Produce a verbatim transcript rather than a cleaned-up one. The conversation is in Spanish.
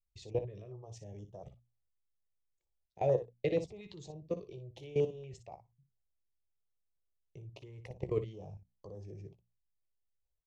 y solo en el alma se habitar. A ver, ¿el Espíritu Santo en qué está? ¿En qué categoría, por así decirlo?